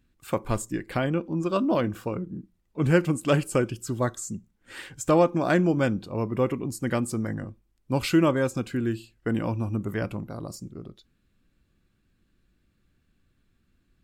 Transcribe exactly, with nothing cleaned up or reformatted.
verpasst ihr keine unserer neuen Folgen und helft uns gleichzeitig zu wachsen. Es dauert nur einen Moment, aber bedeutet uns eine ganze Menge. Noch schöner wäre es natürlich, wenn ihr auch noch eine Bewertung dalassen würdet.